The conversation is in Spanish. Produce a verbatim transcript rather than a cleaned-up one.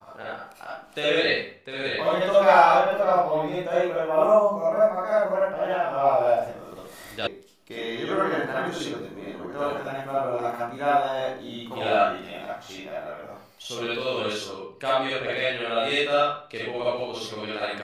Te veré, te veré. Hoy me toca, hoy me toca movimiento ahí con el balón, correr para acá, correr para allá. Vale. Ya. Que yo creo que el entrenamiento sí lo termino, porque tengo que tener claro las cantidades y cómo la línea, la cosita, la verdad. Sobre todo eso, cambios pequeños en la dieta, que poco a poco se comienzan a